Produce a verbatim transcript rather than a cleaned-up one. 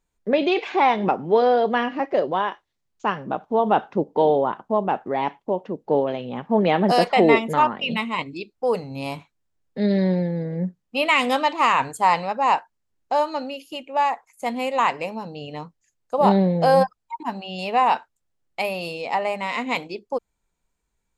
ไม่ได้แพงแบบเวอร์มากถ้าเกิดว่าสั่งแบบพวกแบบทูโกอ่ะพวกแบบแรปพวกทูโกอะไรเงี้ยพวกเนี้ยมันเออแต่จะถูนางชอบกหน่อยกินอาหารญี่ปุ่นเนี่ยอืมนี่นางก็มาถามฉันว่าแบบเออมันมีคิดว่าฉันให้หลานเลี้ยงหมามีเนาะก็อืบอกเออมหมามีแบบไอ้อะไรนะอาหารญี่ปุ่น